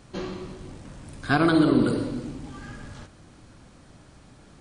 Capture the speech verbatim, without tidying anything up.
കാരണങ്ങളുണ്ട്.